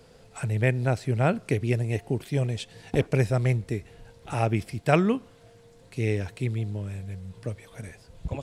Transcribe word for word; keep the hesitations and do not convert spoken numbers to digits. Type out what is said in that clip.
a nivel nacional, que vienen excursiones expresamente a visitarlo, que aquí mismo en el propio Jerez.